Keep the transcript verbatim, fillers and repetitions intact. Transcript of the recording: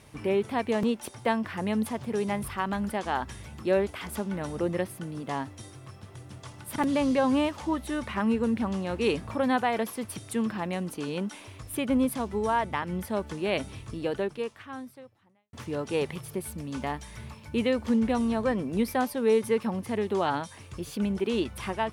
델타 변이 집단 감염 사태로 인한 사망자가 열다섯 명으로 늘었습니다. 삼백 명의 호주 방위군 병력이 코로나 바이러스 집중 감염지인 시드니 서부와 남서부의 여덟 개 카운슬 관할 구역에 배치됐습니다. 이들 군 병력은 뉴사우스웨일즈 경찰을 도와 시민들이 자가